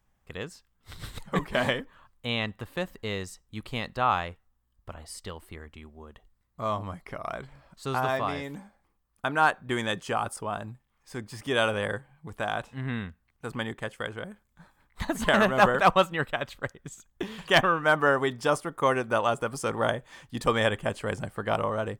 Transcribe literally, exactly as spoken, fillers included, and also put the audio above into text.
It is. Okay. And the fifth is you can't die, but I still feared you would. Oh my god. So there's the I five. I mean, I'm not doing that Jots one, so just get out of there with that. Mm-hmm. That's my new catchphrase, right? I can't remember. That wasn't your catchphrase. Can't remember. We just recorded that last episode where I, you told me I had a catchphrase and I forgot already.